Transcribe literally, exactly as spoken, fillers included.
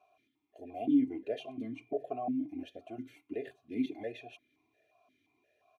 Roemenië werd desondanks opgenomen en is natuurlijk verplicht deze eisen te stellen.